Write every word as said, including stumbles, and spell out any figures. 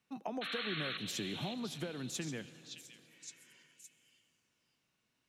Almost every American city, homeless veterans sitting there.